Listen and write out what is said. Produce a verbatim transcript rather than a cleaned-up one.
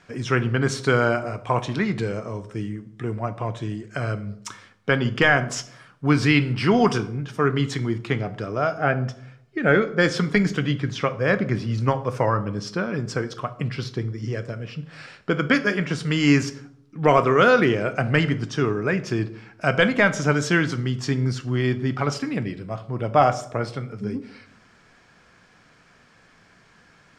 Israeli minister, uh, party leader of the Blue and White Party, um, Benny Gantz, was in Jordan for a meeting with King Abdullah. And, you know, there's some things to deconstruct there because he's not the foreign minister. And so it's quite interesting that he had that mission. But the bit that interests me is rather earlier, and maybe the two are related, uh, Benny Gantz has had a series of meetings with the Palestinian leader, Mahmoud Abbas, the president of the